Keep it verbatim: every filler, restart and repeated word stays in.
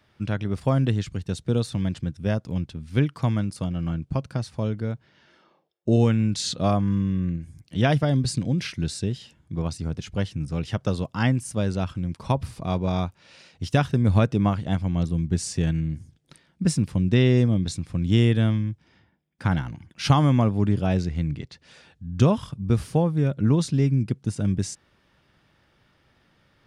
Guten Tag, liebe Freunde, hier spricht der Spiros von Mensch mit Wert und willkommen zu einer neuen Podcast-Folge. Und ähm, ja, ich war ja ein bisschen unschlüssig, über was ich heute sprechen soll. Ich habe da so ein, zwei Sachen im Kopf, aber ich dachte mir, heute mache ich einfach mal so ein bisschen, ein bisschen von dem, ein bisschen von jedem. Keine Ahnung. Schauen wir mal, wo die Reise hingeht. Doch bevor wir loslegen, gibt es ein bisschen